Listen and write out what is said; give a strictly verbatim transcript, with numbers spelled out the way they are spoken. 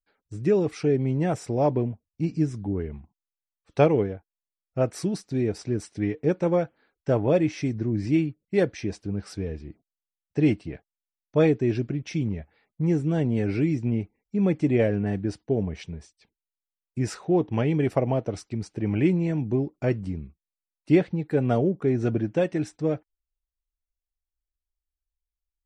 сделавшее меня слабым и изгоем. Второе. Отсутствие вследствие этого товарищей, друзей и общественных связей. Третье. По этой же причине незнание жизни и материальная беспомощность. Исход моим реформаторским стремлением был один. Техника, наука, изобретательство